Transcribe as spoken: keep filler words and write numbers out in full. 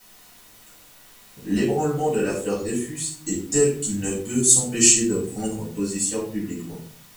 L'ébranlement de l'affaire Dreyfus est tel qu'il ne peut s'empêcher de prendre position publiquement.